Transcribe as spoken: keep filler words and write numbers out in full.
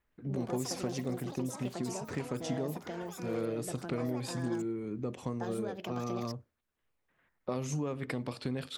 Bon, pas aussi fatigant que le tennis, mais qui est aussi très fatigant. Euh, ça te permet aussi de d'apprendre à, à jouer avec un partenaire, parce